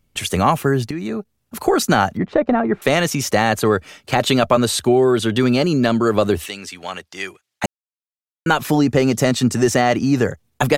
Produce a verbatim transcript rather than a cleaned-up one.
interesting offers, do you? Of course not. You're checking out your fantasy stats or catching up on the scores or doing any number of other things you want to do. I'm not fully paying attention to this ad either. I've got